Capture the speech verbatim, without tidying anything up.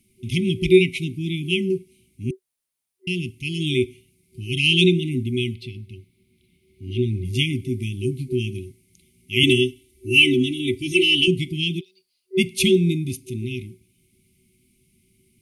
ధర్మ పరిరక్షణ కోరే వాళ్ళు తలల్ని కోరాలని మనం డిమాండ్ చేద్దాం. మనం నిజాయితీగా లౌకికవాదులు అయినా వాళ్ళు మనల్ని కుజనా లౌకికవాదులని నిత్యం నిందిస్తున్నారు.